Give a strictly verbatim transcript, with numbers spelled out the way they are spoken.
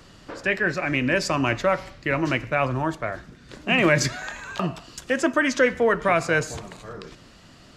Stickers, I mean, this on my truck, dude, I'm gonna make a thousand horsepower. Anyways, it's a pretty straightforward process.